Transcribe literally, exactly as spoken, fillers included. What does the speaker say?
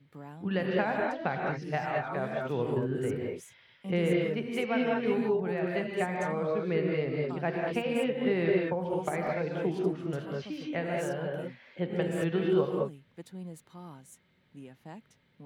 Où la tørkes faktisk er afskaffet store bededag. Øh, det, det var noget upopulært dengang også, men øh, de radikale øh, foreslog faktisk i to tusind og ti allerede, at man flyttede store